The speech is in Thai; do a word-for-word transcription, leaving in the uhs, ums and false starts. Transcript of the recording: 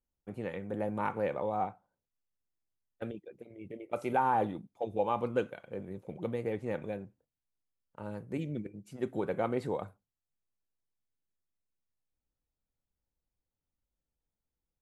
มันที่ไหนเป็นแลนด์มาร์กเลยแบบว่าจะมีจะมีจะมีก็อดซิลล่าอยู่โผล่หัวมาบนตึกอ่ะเออผมก็ไม่เคยไปที่ไหนเหมือนกันอ่าได้ยินเหมือนเป็นชินจูกุแต่ก็ไม่ชัวร์